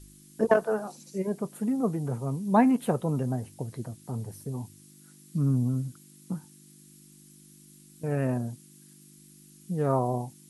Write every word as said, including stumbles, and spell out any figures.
いや、だえっと、次の便だから、毎日は飛んでない飛行機だったんですよ。うん。ええ。いやー、